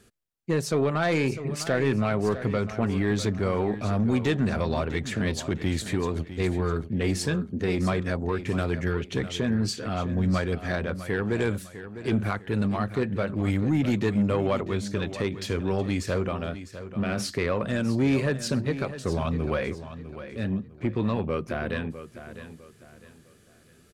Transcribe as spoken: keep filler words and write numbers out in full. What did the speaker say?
Yeah, so when I so when started I my work started about my twenty work years about twenty ago, years um, we ago, didn't have a um, we lot of didn't have a experience lot with of these experience fuels. with these They were fuels. They were nascent. They might nascent. have They worked in might other have worked in other jurisdictions. Um, we jurisdictions. might have had Um, a we might fair have bit had a of fair bit of impact in the market, impact in the but we market, really but we didn't know what really it was didn't going know to what it take was to going to roll take these to out on roll a these out on mass a scale. mass And we scale. had some And we had hiccups some along the hiccups way, along the way, and people know about and people that. know And about that. And